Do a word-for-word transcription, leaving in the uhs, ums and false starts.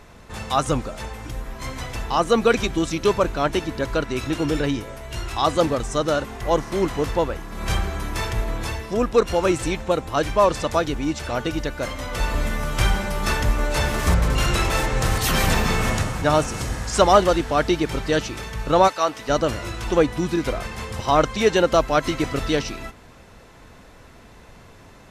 आजमगढ़ आजमगढ़ की दो सीटों पर कांटे की टक्कर देखने को मिल रही है। आजमगढ़ सदर और फूलपुर पवई। फूलपुर पवई सीट पर भाजपा और सपा के बीच कांटे की टक्कर है। यहां से समाजवादी पार्टी के प्रत्याशी रमाकांत यादव है, तो वहीं दूसरी तरफ भारतीय जनता पार्टी के प्रत्याशी